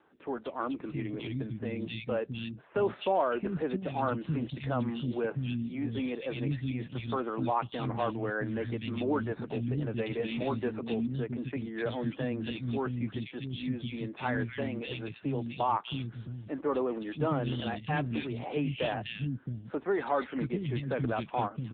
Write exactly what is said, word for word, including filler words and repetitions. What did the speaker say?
towards ARM computing that we've been seeing, but so far the pivot to ARM seems to come with using it as an excuse to further lock down hardware and make it more difficult to innovate and more difficult to configure your own things and force you to just use the entire thing as a sealed box and throw it away when you're done, and I absolutely hate that. So it's very hard for me to get too excited about ARM.